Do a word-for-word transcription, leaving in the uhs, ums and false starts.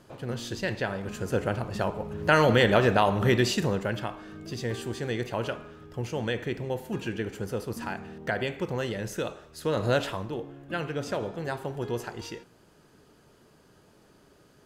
就能实现这样一个纯色转场的效果。当然我们也了解到，我们可以对系统的转场进行属性的一个调整，同时我们也可以通过复制这个纯色素材，改变不同的颜色，缩短它的长度，让这个效果更加丰富多彩一些。